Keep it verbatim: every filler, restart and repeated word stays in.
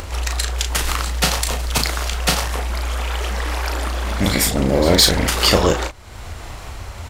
I'm looking for the Molex so I can kill it.